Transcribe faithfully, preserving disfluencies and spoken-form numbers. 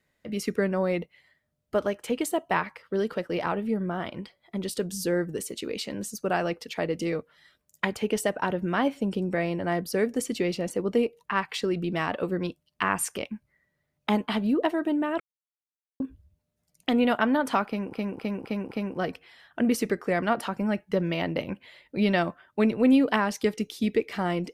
I'd be super annoyed. But like take a step back really quickly out of your mind and just observe the situation. This is what I like to try to do. I take a step out of my thinking brain and I observe the situation. I say, will they actually be mad over me asking? And have you ever been mad? And, you know, I'm not talking, king, king, king, king, like, I'm going to be super clear. I'm not talking like demanding, you know, when, when you ask, you have to keep it kind